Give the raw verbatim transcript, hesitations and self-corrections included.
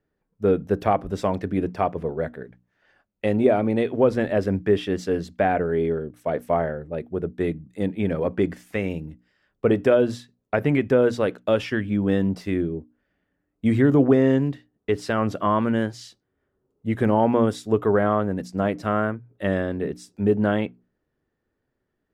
the the top of the song to be the top of a record. And yeah, I mean, it wasn't as ambitious as Battery or Fight Fire, like with a big, you know, a big thing. But it does, I think it does like usher you into, you hear the wind, it sounds ominous. You can almost look around and it's nighttime and it's midnight.